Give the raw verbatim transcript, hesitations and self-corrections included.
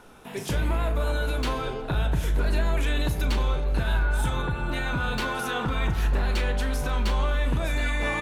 Печаль моя полна тобой, а хотя уже не с тобой, да. Суд не могу забыть, так хочу с тобой быть.